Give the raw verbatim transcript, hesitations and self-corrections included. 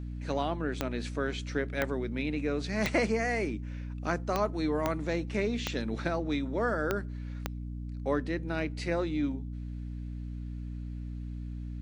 kilometers on his first trip ever with me, and he goes, hey, hey, I thought we were on vacation. Well, we were. Or didn't I tell you